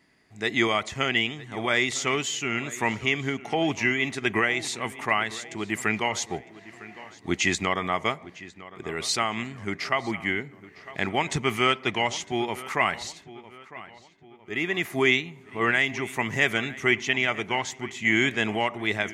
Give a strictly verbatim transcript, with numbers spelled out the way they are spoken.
that you are turning away so soon from him who called you into the grace of Christ to a different gospel, which is not another, but there are some who trouble you and want to pervert the gospel of Christ. But even if we, or an angel from heaven, preach any other gospel to you than what we have